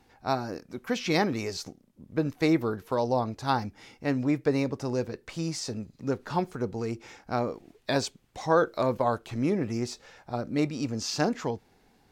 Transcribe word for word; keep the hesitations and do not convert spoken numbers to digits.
Uh, the Christianity has been favored for a long time, and we've been able to live at peace and live comfortably uh, as part of our communities, uh, maybe even central.